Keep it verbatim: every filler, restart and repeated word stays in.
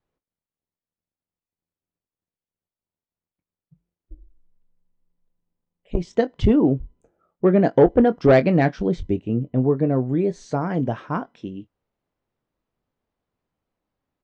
Okay, step two, we're going to open up Dragon Naturally Speaking, and we're going to reassign the hotkey